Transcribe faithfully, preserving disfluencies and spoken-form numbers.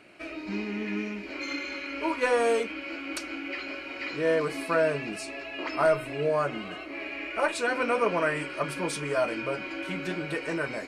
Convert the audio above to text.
Mm. Oh, yay! Yay, with friends. I have one. Actually, I have another one I, I'm supposed to be adding, but he didn't get internet